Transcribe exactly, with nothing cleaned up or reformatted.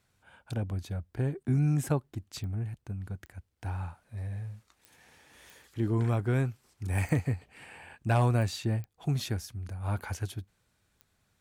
할아버지 앞에 응석 기침을 했던 것 같다. 네. 그리고 음악은 네 나훈아 씨의 홍시였습니다. 아 가사 좋,